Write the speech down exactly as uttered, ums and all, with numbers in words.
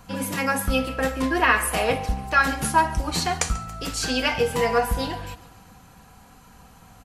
esse negocinho aqui pra pendurar, certo? Então a gente só puxa e tira esse negocinho.